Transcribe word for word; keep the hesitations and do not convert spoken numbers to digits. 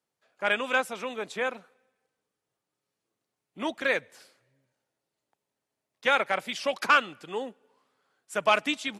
care nu vrea să ajungă în cer? Nu cred. Chiar că ar fi șocant, nu? Să participi